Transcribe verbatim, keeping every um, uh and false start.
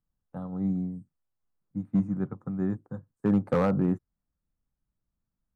Está muy difícil de responder esta. Ser incapaz de